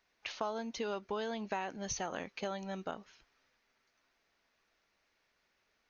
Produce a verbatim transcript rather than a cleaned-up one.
fall into a boiling vat in the cellar, killing them both.